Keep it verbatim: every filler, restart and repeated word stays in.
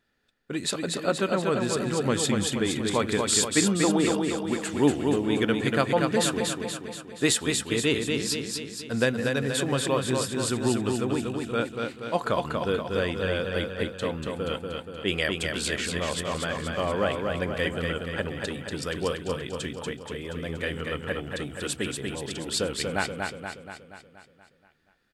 But it's, I, I don't know why this, it almost seems to be, it's like a spin the wheel, which rule are we going to pick up on this week? This week it is. And then, and then it's almost like there's, there's a rule of the week. But Ocon, that they, uh, they picked on for being out of position last time out in Bahrain, and then gave them a penalty because they worked on it too quickly, and then gave them a penalty for speeding whilst he was serving that.